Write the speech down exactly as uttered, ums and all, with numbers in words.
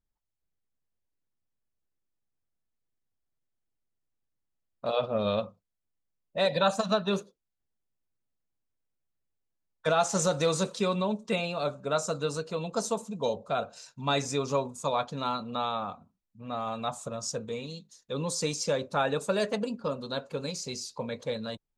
Aham. É, graças a Deus. Graças a Deus aqui eu não tenho, ah, graças a Deus aqui eu nunca sofri golpe, cara. Mas eu já ouvi falar que na, na, na, na França é bem. Eu não sei se a Itália. Eu falei até brincando, né? Porque eu nem sei se, como é que é na